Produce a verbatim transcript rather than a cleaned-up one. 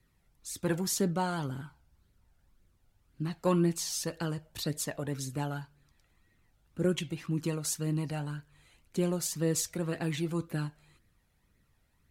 Zprvu se bála. Nakonec se ale přece odevzdala. Proč bych mu tělo své nedala, tělo své z krve a života,